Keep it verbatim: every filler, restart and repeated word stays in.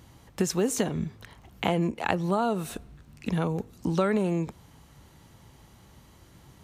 this wisdom. And I love, you know, learning